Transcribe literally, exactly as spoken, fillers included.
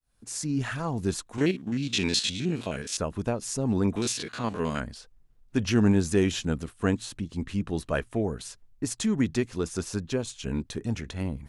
see how this great region is to unify itself without some linguistic compromise. The Germanization of the French-speaking peoples by force is too ridiculous a suggestion to entertain.